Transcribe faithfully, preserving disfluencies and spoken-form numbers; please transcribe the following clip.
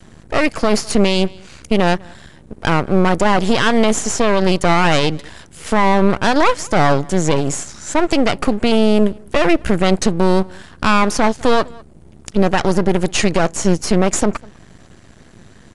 very close to me, you know, uh, my dad, he unnecessarily died from a lifestyle disease, something that could be very preventable. Um, so I thought, you know, that was a bit of a trigger to, to make some